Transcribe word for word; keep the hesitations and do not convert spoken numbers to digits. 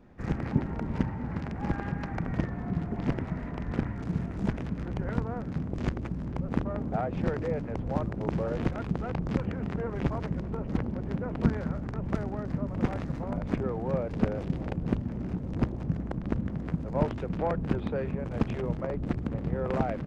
you hear that? I sure did, and it's wonderful, Bert. That, that, this used to be a Republican district. Would you just say, uh, just say a word to him in the microphone? I sure would. Uh, the most important decision that you'll make in your life